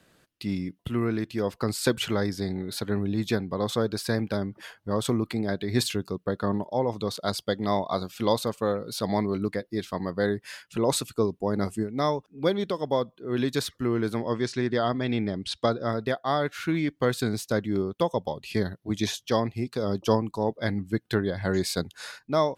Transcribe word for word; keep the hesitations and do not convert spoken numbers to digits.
the plurality of conceptualizing certain religion, but also at the same time, we're also looking at the historical background, all of those aspects. Now, as a philosopher, someone will look at it from a very philosophical point of view. Now, when we talk about religious pluralism, obviously there are many names, but uh, there are three persons that you talk about here, which is John Hick, uh, John Cobb, and Victoria Harrison. Now,